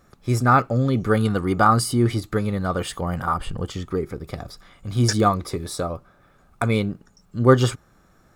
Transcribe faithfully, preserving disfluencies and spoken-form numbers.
he's not only bringing the rebounds to you, he's bringing another scoring option, which is great for the Cavs. And he's young too, so, I mean, we're just